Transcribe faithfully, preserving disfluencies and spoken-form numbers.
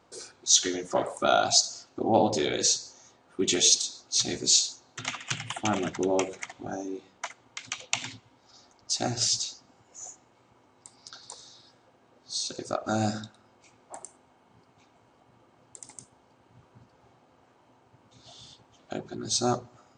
Screaming Frog first. But what I'll do is, if we just save this, find my blog, way, test, save that there. Open this up.